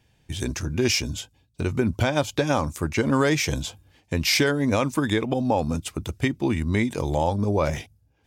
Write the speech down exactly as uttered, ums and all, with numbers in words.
and traditions that have been passed down for generations, and sharing unforgettable moments with the people you meet along the way.